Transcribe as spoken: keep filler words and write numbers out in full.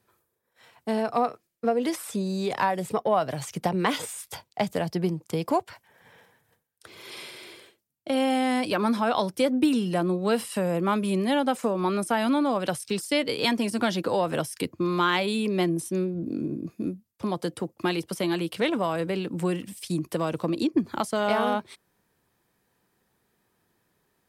Uh, og hva vil du si er det som har overrasket deg mest etter at du begynte i Coop? Eh, ja, man har jo alltid et bilde av noe før man begynner, og da får man seg jo noen overraskelser. En ting som kanskje ikke overrasket meg, men som på en måte tok meg litt på senga likevel, var jo vel hvor fint det var å komme inn. Altså... Ja.